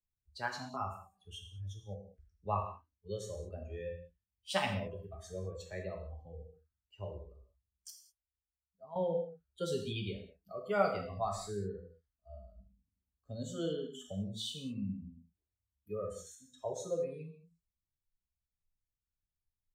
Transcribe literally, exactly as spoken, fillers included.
加枪大法就是回来之后，哇，我的手我感觉下一秒我就可以把石膏柜拆掉，然后跳舞了。然后这是第一点，然后第二点的话是，呃，可能是重庆有点潮湿的原因。